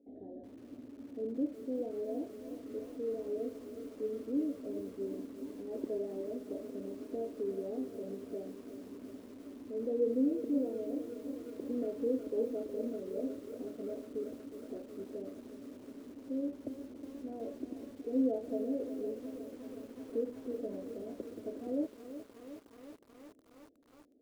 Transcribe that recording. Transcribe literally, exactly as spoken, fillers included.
Industriales, industriales three D engine hyperwires that connected to your sensor. When the remaining two wires, in my case both of them are yes, are connected to the computer. Okay, now when you are familiar with these two connectors, the color